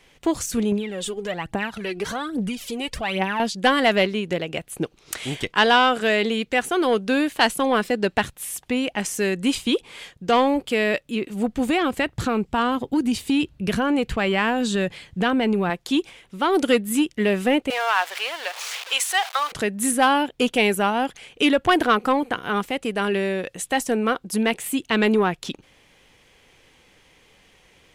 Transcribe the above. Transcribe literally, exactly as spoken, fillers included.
pour souligner le jour de la Terre, le grand défi nettoyage dans la vallée de la Gatineau. Okay. Alors, euh, les personnes ont deux façons, en fait, de participer à ce défi. Donc, euh, vous pouvez, en fait, prendre part au défi grand nettoyage dans Maniwaki, vendredi le vingt et un avril, et ce, entre dix heures et quinze heures. Et le point de rencontre, en fait, est dans le stationnement du Maxi à Maniwaki.